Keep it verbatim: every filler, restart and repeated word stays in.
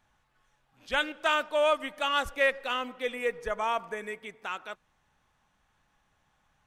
जनता को विकास के काम के लिए जवाब देने की ताकत